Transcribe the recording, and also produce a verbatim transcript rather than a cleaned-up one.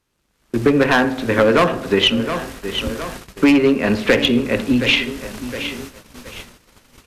We bring the hands to the horizontal position, breathing and stretching at each